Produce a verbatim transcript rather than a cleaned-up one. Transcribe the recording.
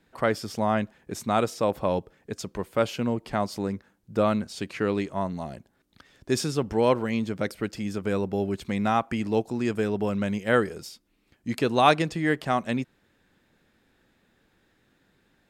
Crisis Line. It's not a self-help. It's a professional counseling done securely online. This is a broad range of expertise available, which may not be locally available in many areas. You can log into your account any